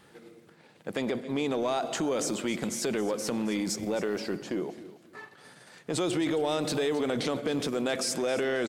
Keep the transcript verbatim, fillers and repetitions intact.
I think it mean a lot to us as we consider what some of these letters are to. And so as we go on today, we're going to jump into the next letter.